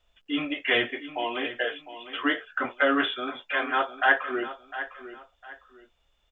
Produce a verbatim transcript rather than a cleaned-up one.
indicated only as strict comparisons cannot accurate.